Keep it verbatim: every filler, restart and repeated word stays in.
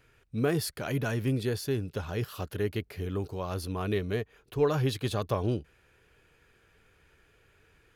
میں sky diving جیسے انتہائی خطرے کے کھیلوں کو آزمانے میں تھوڑا ہچکچاتا ہوں۔